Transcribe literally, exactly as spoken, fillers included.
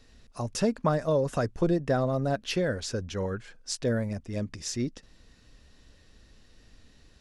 "I'll take my oath I put it down on that chair," said George, staring at the empty seat.